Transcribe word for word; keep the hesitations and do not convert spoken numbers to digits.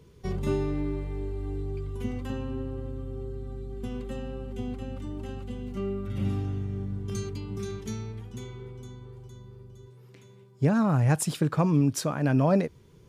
Ja, herzlich willkommen zu einer neuen